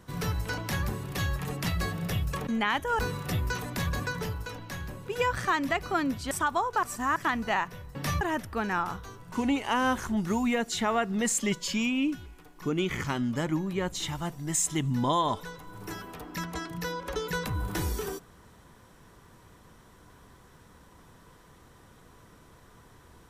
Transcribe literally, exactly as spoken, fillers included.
ندار. بیا خنده کن ثواب از خنده رد گناه. کنی اخم رویت شود مثل چی؟ کنی خنده رویت شود مثل ماه.